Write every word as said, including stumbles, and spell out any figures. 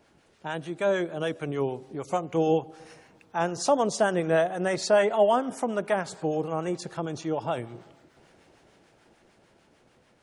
And you go and open your, your front door, and someone's standing there, and they say, oh, I'm from the gas board, and I need to come into your home.